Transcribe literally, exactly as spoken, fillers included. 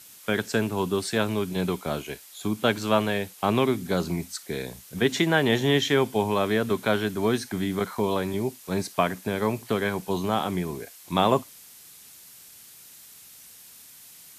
percent ho dosiahnuť nedokáže. Sú tzv. Anorgazmické. Väčšina nežnejšieho pohlavia dokáže dôjsť k vyvrcholeniu len s partnerom, ktorého pozná a miluje. Málo